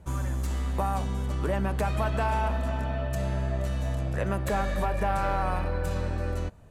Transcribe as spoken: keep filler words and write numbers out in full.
Вау, время как вода, время как вода.